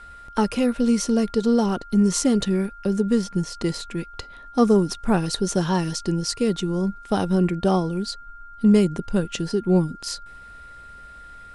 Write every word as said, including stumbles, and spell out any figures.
I carefully selected a lot in the center of the business district, although its price was the highest in the schedule, five hundred dollars, and made the purchase at once.